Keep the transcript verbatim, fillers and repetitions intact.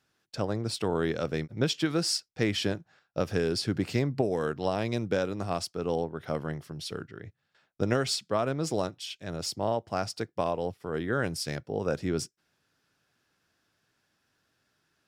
telling the story of a mischievous patient of his who became bored lying in bed in the hospital recovering from surgery. The nurse brought him his lunch and a small plastic bottle for a urine sample that he was